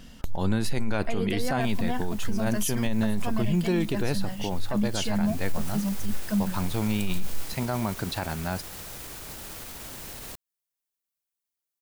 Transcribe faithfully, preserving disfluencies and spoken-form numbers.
어느샌가 좀 일상이 되고 중간쯤에는 조금 힘들기도 했었고 섭외가 잘 안 되거나 뭐 방송이 생각만큼 잘 안 나서